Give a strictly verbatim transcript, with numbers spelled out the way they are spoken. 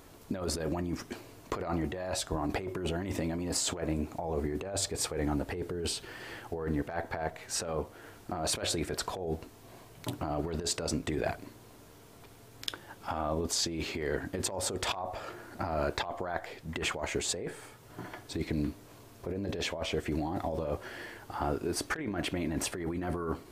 knows that when you put it on your desk or on papers or anything, I mean, it's sweating all over your desk, it's sweating on the papers or in your backpack. So uh, especially if it's cold, uh, where this doesn't do that. Uh, let's see here. It's also top, uh, top rack dishwasher safe. So you can put it in the dishwasher if you want, although uh, it's pretty much maintenance free. We never